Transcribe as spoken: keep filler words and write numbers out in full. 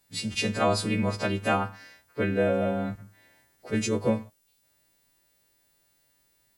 si incentrava sull'immortalità, quel, quel gioco.